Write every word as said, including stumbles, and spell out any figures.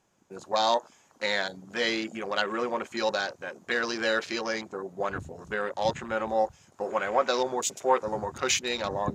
as well. And they, you know, when I really want to feel that, that barely there feeling, they're wonderful. They're very ultra minimal. But when I want that little more support, that little more cushioning along